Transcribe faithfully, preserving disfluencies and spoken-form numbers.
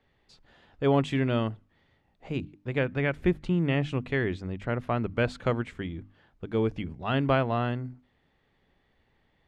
They want you to know, hey, they got they got fifteen national carriers, and they try to find the best coverage for you. They'll go with you line by line.